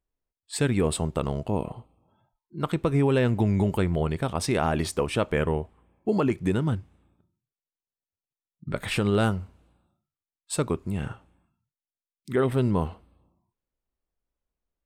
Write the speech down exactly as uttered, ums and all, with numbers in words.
Seryosong tanong ko. Nakipaghiwalay ang Gunggong kay Monica kasi aalis daw siya pero bumalik din naman. Bakasyon lang. Sagot niya. Girlfriend mo?